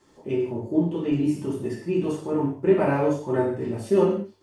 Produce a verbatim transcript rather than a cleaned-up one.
El conjunto de ilícitos descritos fueron preparados con antelación